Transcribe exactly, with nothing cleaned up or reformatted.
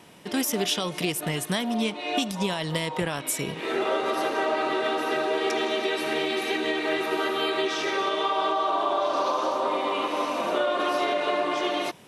Святой совершал крестное знамение и гениальные операции.